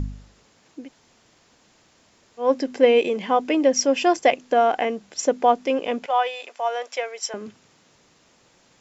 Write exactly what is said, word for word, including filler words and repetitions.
role to play in helping the social sector and supporting employee volunteerism